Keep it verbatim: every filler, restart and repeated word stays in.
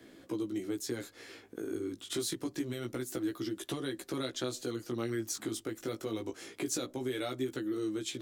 podobných veciach. Čo si pod tým vieme predstaviť, akože ktoré, ktorá časť elektromagnetického spektra to, lebo keď sa povie rádio, tak väčšina